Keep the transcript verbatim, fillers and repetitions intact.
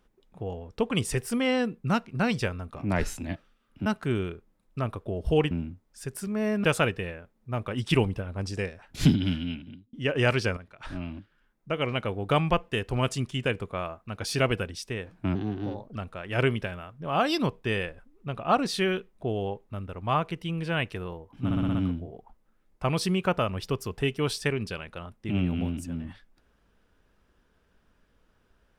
こう特に説明 な, ないじゃん。なんかないっすね。なくなんかこう法律、うん、説明出されてなんか生きろみたいな感じでや, やるじゃんなんか、うん、だからなんかこう頑張って友達に聞いたりとかなんか調べたりして、うん、こうなんかやるみたいな。でもああいうのってなんかある種こうなんだろうマーケティングじゃないけどなんかなんかこう楽しみ方の一つを提供してるんじゃないかなっていうふうに思うんですよね。